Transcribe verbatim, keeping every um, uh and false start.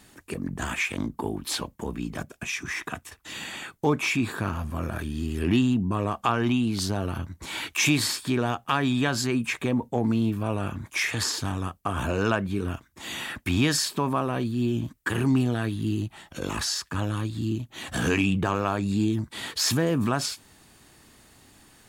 Těm dášenkou co povídat a šuškat. Očichávala jí, líbala a lízala, čistila a jazyčkem omývala, česala a hladila. Pěstovala ji, krmila ji, laskala ji, hlídala ji, své vlastní